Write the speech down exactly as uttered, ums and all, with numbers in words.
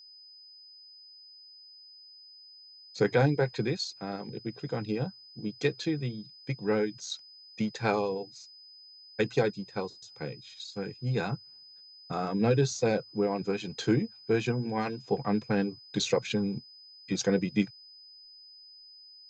So going back to this, um, if we click on here, we get to the Vic Roads details, A P I details page. So here, um, notice that we're on version two. Version one for unplanned disruption is going to be